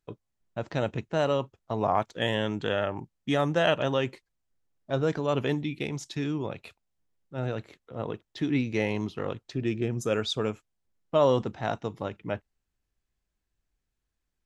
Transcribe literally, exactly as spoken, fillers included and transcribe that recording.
I've kind of picked that up a lot, and um, beyond that, I like I like a lot of indie games too. Like I like uh, like two D games or like two D games that are sort of follow the path of like Met